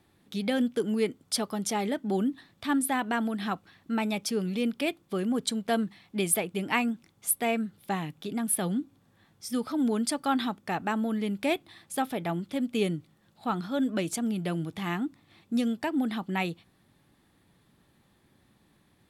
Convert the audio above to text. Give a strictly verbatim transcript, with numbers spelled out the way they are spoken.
ký đơn tự nguyện cho con trai lớp bốn tham gia ba môn học mà nhà trường liên kết với một trung tâm để dạy tiếng Anh, ét tê e em và kỹ năng sống. Dù không muốn cho con học cả ba môn liên kết do phải đóng thêm tiền, khoảng hơn bảy trăm nghìn đồng một tháng, nhưng các môn học này